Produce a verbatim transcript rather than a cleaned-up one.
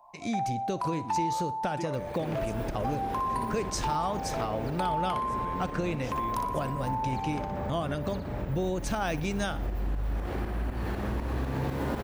议题都可以接受大家的公平讨论，可以吵吵闹闹，啊可以呢弯弯结结，哦，人讲无吵的囡仔。